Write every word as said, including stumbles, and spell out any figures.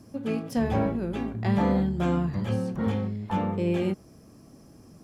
Jupiter and Mars. It